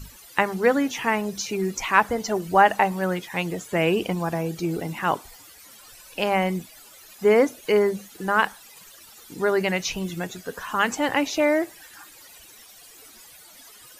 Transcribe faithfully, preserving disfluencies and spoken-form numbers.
I'm really trying to tap into what I'm really trying to say and what I do and help. And this is not really going to change much of the content I share,